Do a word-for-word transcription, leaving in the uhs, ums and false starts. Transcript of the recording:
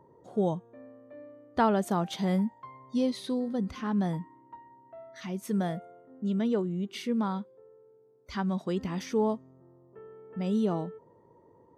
或到了早晨，耶稣问他们：孩子们，你们有鱼吃吗？他们回答说：没有。